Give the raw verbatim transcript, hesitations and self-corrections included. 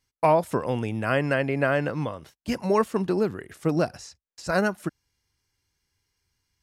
All for only nine ninety-nine a month. Get more from Delivery for less. Sign up for